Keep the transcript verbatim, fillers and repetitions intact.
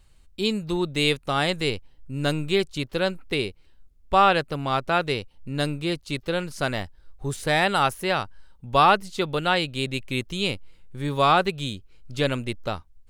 हिंदू देवताएं दे नंगे चित्रण ते भारत माता दे नंगे चित्रण सनै हुसैन आसेआ बाद इच बनाई गेदी कृतियें विवाद गी जनम दित्ता।